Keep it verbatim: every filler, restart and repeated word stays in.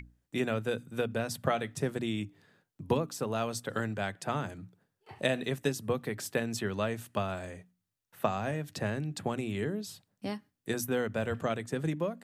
You know, the, the best productivity books allow us to earn back time. And if this book extends your life by five, ten, twenty years, yeah. is there a better productivity book?